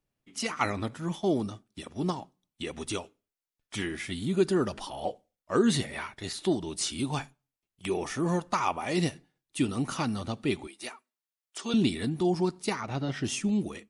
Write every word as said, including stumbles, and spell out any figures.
架上他之后呢，也不闹也不叫，只是一个劲儿的跑，而且呀，这速度奇快，有时候大白天就能看到他被鬼架。村里人都说架他的是凶鬼，